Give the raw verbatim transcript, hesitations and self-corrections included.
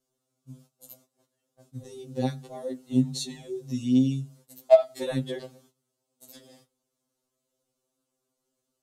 the back part into the uh, connector.